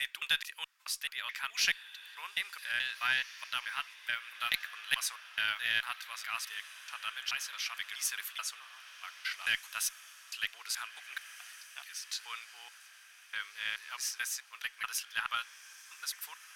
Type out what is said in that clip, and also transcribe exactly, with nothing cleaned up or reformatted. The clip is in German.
unter die aus der die kann schicken und dem weil da wir hatten da und was er hat was Gas der hat damit scheiße das schaffe diese Reflexion das leck wo das kann gucken ist und wo ähm äh und leck das aber das